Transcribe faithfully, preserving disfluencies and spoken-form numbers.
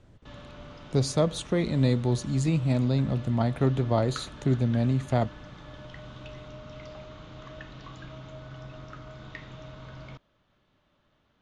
The substrate enables easy handling of the micro device through the many fab.